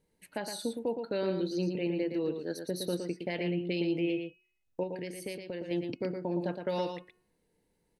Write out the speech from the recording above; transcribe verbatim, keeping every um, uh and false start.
ficar sufocando os empreendedores, as pessoas que querem empreender ou crescer, por exemplo, por conta própria.